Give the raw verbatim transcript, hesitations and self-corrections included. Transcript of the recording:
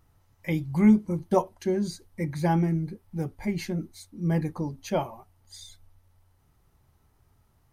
A group of doctors examined the patient's medical charts.